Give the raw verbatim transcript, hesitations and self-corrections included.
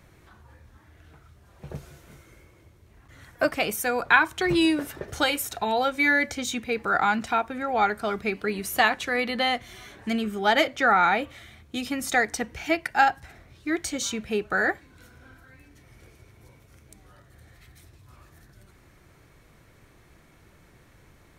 Okay, so after you've placed all of your tissue paper on top of your watercolor paper, you've saturated it, and then you've let it dry, you can start to pick up your tissue paper